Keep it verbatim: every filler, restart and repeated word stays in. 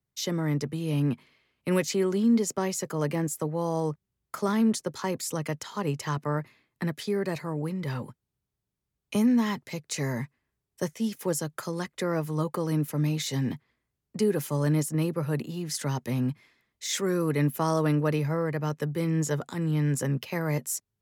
shimmer into being, in which he leaned his bicycle against the wall, climbed the pipes like a toddy tapper, and appeared at her window. In that picture, the thief was a collector of local information, dutiful in his neighborhood eavesdropping, shrewd in following what he heard about the bins of onions and carrots,